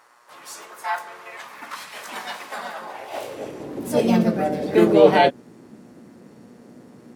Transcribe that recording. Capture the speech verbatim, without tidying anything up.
you see what's happening here? So younger brother. Google had